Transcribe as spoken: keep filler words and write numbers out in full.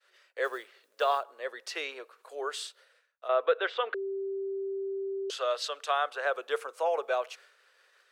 every dot and every T, of course. Uh, but there's some uh, sometimes that have a different thought about you.